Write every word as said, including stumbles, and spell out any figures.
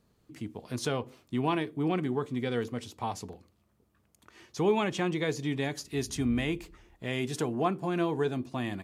people. And so you want to, we want to be working together as much as possible. So what we want to challenge you guys to do next is to make a just a one point oh rhythm plan.